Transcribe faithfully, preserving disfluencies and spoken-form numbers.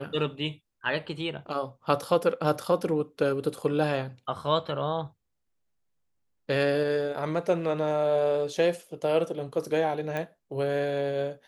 تضرب دي حاجات كتيرة. اه هتخاطر هتخاطر وت... وتدخل لها يعني. اخاطر اه. آه، عامة أنا شايف طيارة الإنقاذ جاية علينا أهي، و